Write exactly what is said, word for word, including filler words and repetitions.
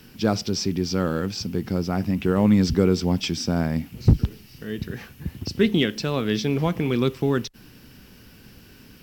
justice he deserves, because I think you're only as good as what you say. That's true. Very true. Speaking of television, what can we look forward to?